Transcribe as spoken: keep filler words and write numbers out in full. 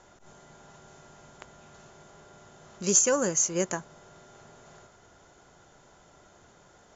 веселая света